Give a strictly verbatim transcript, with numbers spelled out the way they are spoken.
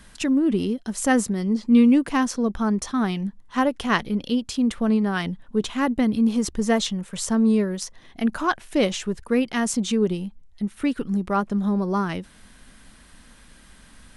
Mister Moody of Sesmond, near Newcastle upon Tyne, had a cat in eighteen twenty-nine which had been in his possession for some years, and caught fish with great assiduity, and frequently brought them home alive.